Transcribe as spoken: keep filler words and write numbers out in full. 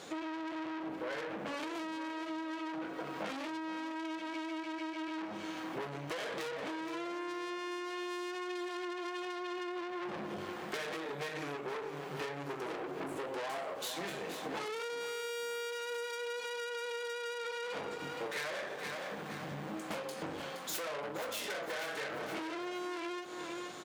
Once you got that down,